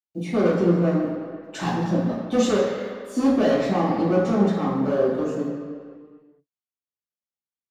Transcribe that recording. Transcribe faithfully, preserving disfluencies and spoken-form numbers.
明确的这份产品了，就是基本上一个正常的就是